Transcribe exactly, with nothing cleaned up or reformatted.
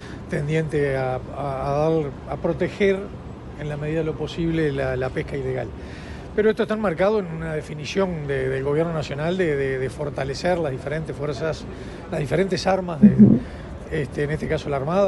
tendiente a, a, a, dar, a proteger en la medida de lo posible la, la pesca ilegal. Pero esto está enmarcado en una definición de, del Gobierno Nacional de, de, de fortalecer las diferentes fuerzas, las diferentes armas, de, este, en este caso la Armada.